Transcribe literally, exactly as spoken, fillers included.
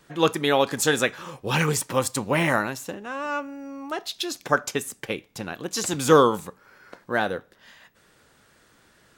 He looked at me all concerned. He's like, what are we supposed to wear? And I said, um, let's just participate tonight. Let's just observe, rather.